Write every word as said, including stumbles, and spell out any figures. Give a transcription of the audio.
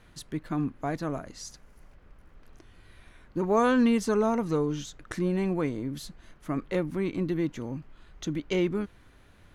has become vitalized. The world needs a lot of those cleaning waves from every individual to be able